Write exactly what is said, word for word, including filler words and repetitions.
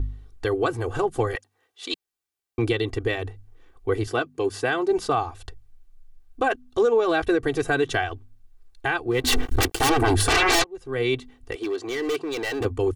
There was no help for it. She couldn't get into bed, where he slept both sound and soft. But a little while after, the princess had a child, at which the king grew so wild with rage that he was near making an end of both